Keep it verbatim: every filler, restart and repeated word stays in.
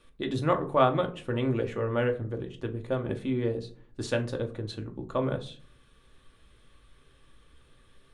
It does not require much for an English or American village to become in a few years the centre of considerable commerce.